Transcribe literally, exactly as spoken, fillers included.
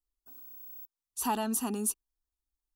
사람 사는